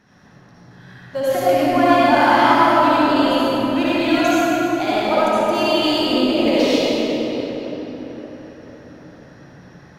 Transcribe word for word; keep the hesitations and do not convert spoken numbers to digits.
The second point that I have for you is reviews and watch T V in English.